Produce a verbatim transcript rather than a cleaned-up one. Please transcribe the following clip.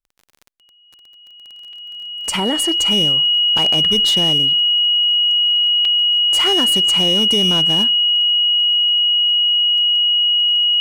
Tell Us a Tale by Edward Shirley. Tell us a tale, dear mother,